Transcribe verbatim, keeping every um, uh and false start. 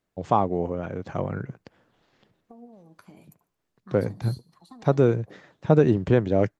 从法国回来的台湾人。哦，OK，那对他，真是好像没他的有听过。他的影片比较